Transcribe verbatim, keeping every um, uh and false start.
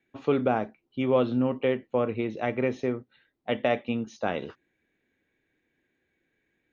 Fullback, he was noted for his aggressive attacking style.